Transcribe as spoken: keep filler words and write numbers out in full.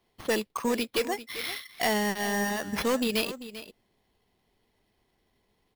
الكوري كده. آه بس هو بيناقش